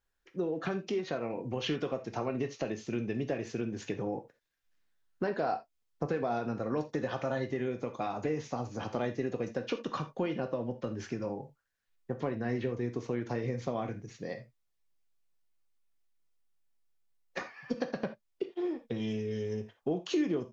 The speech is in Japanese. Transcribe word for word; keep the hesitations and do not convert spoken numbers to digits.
の関係者の募集とかってたまに出てたりするんで見たりするんですけど、なんか、例えば、なんだろう、ロッテで働いてるとか、ベイスターズで働いてるとか言ったらちょっとかっこいいなとは思ったんですけど、やっぱり内情で言うとそういう大変さはあるんですね。えー、お給料っ